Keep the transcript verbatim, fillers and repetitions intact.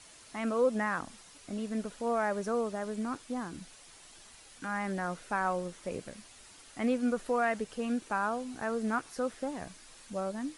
I am old now, and even before I was old I was not young. I am now foul of favour, and even before I became foul I was not so fair. Well then,